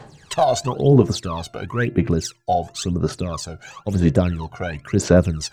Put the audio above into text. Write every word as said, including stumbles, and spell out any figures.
cast, not all of the stars, but a great big list of some of the stars. So obviously Daniel Craig, Chris Evans,